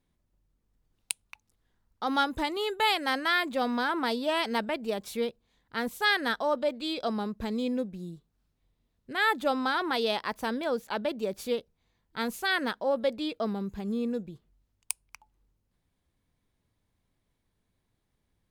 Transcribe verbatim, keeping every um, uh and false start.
Ɔmampanin bɛn Nana John Mahama yɛ n'abɛdiakyire ansa na ɔrebɛdi ɔmampanin no bi. Na John Mahama yɛ Atta Mills abɛdiakyire ansa na ɔrebɛdi ɔmampanin no bi.